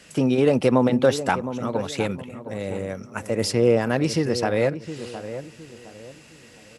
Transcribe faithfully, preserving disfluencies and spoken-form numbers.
distinguir en qué momento estamos, ¿no? Como siempre, eh, hacer ese análisis de saber